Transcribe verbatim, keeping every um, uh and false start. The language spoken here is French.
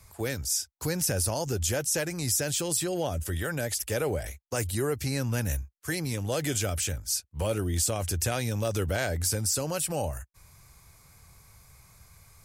Quince. Quince has all the jet-setting essentials you'll want for your next getaway, like European linen, premium luggage options, buttery soft Italian leather bags, and so much more.